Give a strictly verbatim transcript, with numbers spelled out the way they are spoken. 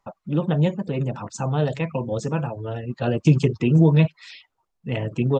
lúc năm nhất á, tụi em nhập học xong á là các câu lạc bộ sẽ bắt đầu ờ, gọi là chương trình tuyển quân ấy. Dạ, tuyển quân